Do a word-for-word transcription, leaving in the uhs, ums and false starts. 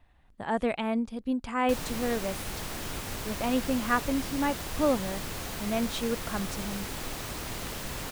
The other end had been tied to her wrist. If anything happened, he might pull her, and then she would come to him.